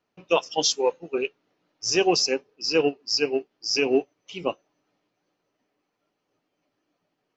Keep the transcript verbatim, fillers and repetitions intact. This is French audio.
Docteur François Pourret, zéro sept zéro zéro zéro Privas.